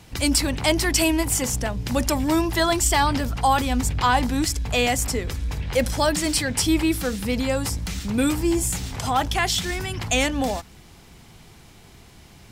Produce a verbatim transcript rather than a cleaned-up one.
into an entertainment system with the room-filling sound of Audium's iBoost A S two. It plugs into your T V for videos, movies, podcast streaming, and more.